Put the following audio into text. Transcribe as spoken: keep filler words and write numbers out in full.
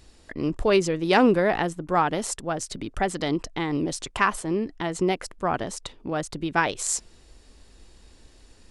Poyser the younger, as the broadest, was to be president, and Mister Casson, as next broadest, was to be vice.